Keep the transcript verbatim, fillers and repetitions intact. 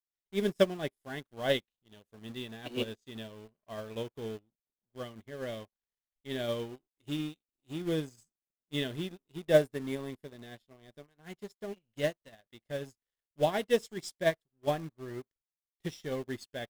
even someone like Frank Reich, you know, from Indianapolis, you know, our local grown hero, you know, he he was, you know, he he does the kneeling for the national anthem, and I just don't get that, because why disrespect one group to show respect